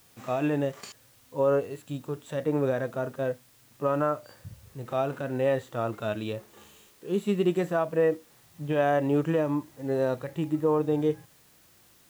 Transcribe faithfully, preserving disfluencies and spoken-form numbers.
निकाल लेना है और इसकी कुछ सेटिंग वगैरह कर कर पुराना निकाल कर नया इंस्टॉल कर लिया है। तो इसी तरीके से आपने जो है न्यूक्लियम इकट्ठी की जोड़ देंगे